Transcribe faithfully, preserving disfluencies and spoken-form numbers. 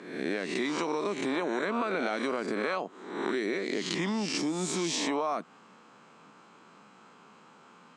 예, 개인적으로는 굉장히 오랜만에 라디오를 할 텐데요. 우리 예, 김준수 씨와